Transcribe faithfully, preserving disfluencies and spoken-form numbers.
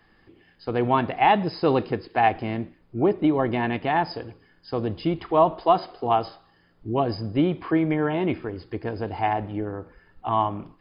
So they wanted to add the silicates back in with the organic acid. So the G twelve plus plus was the premier antifreeze because it had your um,